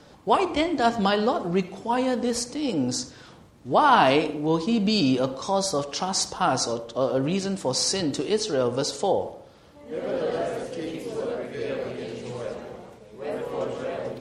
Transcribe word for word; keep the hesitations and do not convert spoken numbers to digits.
Why then doth my Lord require these things? Why will he be a cause of trespass or, or a reason for sin to Israel? Verse four.